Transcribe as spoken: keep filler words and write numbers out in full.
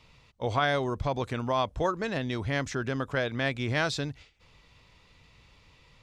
Ohio Republican Rob Portman and New Hampshire Democrat Maggie Hassan